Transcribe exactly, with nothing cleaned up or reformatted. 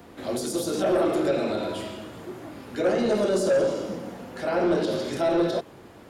አሁን ስጽፍ ስታዩ በጣም ትገረማላችሁ። ግራኝ ለሆነ ሰው ክራር መጫወት ጊታር መጫወት